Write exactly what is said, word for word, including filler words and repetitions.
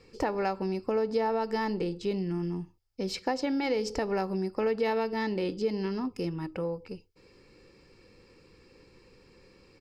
Ekitabula ku mikolo gy'Abaganda egy'ennono. Ekika ky'emmere ekitabula ku mikolo gy'Abaganda egy'ennono ge matooke.